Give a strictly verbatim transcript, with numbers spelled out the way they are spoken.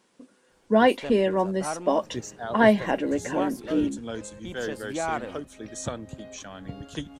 Right here on this spot, I had a recurrent dream. Very, very soon. Hopefully the sun keeps shining. We keep